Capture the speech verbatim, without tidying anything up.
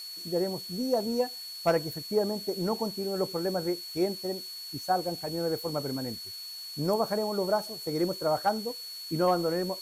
investigaremos día a día para que efectivamente no continúen los problemas de que entren y salgan camiones de forma permanente. No bajaremos los brazos, seguiremos trabajando y no abandonaremos